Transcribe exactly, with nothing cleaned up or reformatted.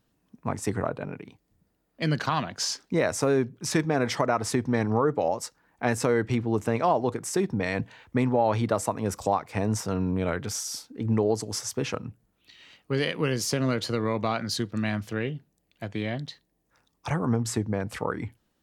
like secret identity. In the comics. Yeah, so Superman had tried out a Superman robot, and so people would think, oh, look, it's Superman. Meanwhile, he does something as Clark Kent and, you know, just ignores all suspicion. Was it, was it similar to the robot in Superman three at the end? I don't remember Superman three.